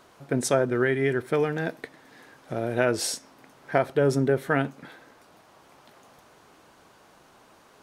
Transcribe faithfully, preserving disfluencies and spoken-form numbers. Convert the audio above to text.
up inside the radiator filler neck. Uh, it has half dozen different